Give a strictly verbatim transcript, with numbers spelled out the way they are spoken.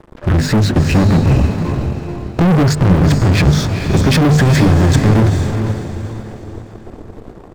but it seems a few people. All those things is precious, especially since he has responded